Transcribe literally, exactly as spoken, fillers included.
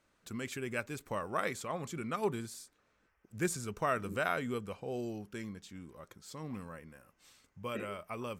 to make sure they got this part right. So I want you to know this. This is a part of the value of the whole thing that you are consuming right now. But uh, I love